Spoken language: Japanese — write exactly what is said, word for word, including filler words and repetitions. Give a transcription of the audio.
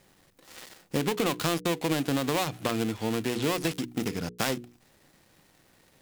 え僕の感想コメントなどは番組ホームページをぜひ見てください。